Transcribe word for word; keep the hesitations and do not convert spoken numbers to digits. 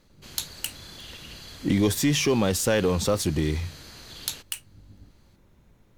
You go still show my side on Saturday?